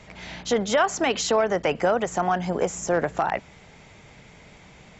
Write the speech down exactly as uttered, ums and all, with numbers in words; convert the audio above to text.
should just make sure that they go to someone who is certified.